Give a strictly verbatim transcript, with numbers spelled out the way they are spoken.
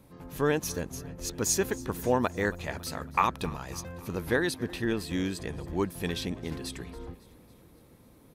For instance, specific Performa air caps are optimized for the various materials used in the wood finishing industry.